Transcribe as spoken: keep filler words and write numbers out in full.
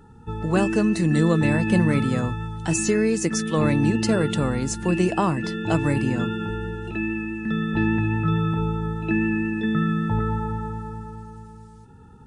Welcome to New American Radio, a series exploring new territories for the art of radio.